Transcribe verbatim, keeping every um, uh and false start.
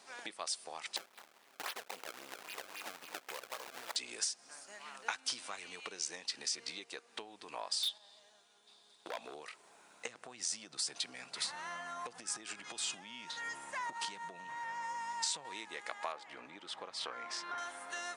me faz forte. Dias. Aqui vai o meu presente nesse dia que é todo nosso. O amor é a poesia dos sentimentos. É o desejo de possuir o que é bom. Só ele é capaz de unir os corações.